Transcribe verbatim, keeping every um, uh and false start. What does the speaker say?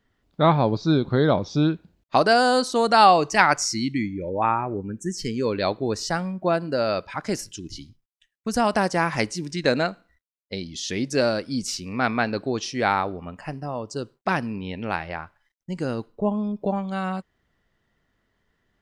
大家好，我是奎老师。好的，说到假期旅游啊，我们之前也有聊过相关的 Podcast 主题，不知道大家还记不记得呢？诶，随着疫情慢慢的过去啊，我们看到这半年来啊，那个观光啊